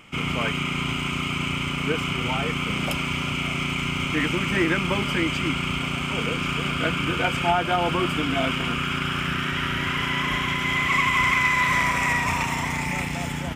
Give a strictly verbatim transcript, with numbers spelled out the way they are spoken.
It's like risk your life. And yeah, because let me tell you, them boats ain't cheap. Oh, that's true. That, that's five dollar boats them guys are.